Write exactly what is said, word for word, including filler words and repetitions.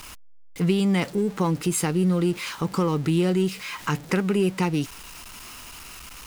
Vínne úponky sa vinuli okolo bielých a trblietavých